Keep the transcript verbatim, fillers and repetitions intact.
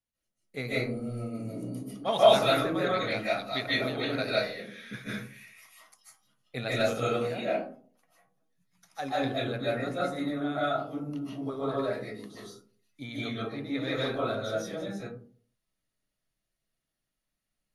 En- vamos a hablar de un tema que me encanta. Voy, voy a meter ahí. En la en la astrología, el, el, el planeta tiene una, un, un juego de arquetipos. Y lo que tiene que ver con las relaciones